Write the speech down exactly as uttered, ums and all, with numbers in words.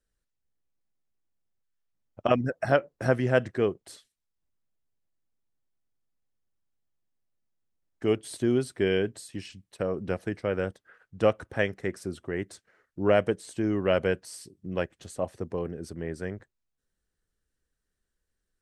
Um, ha have you had goat? Goat stew is good. You should to definitely try that. Duck pancakes is great. Rabbit stew, rabbits, like just off the bone is amazing.